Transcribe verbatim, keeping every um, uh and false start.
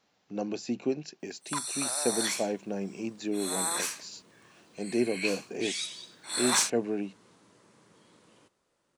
Number sequence is T three seven five nine eight zero one X and date of birth is eighth February